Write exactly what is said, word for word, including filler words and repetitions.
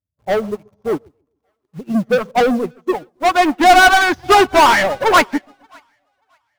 Only truth. There's only truth. Well, then get out of this show pile! Like